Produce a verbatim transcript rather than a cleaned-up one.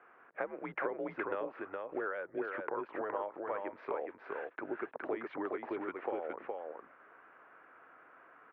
Haven't we troubled enough, enough where Mister Parks went off by himself to look at the place where the cliff had fallen?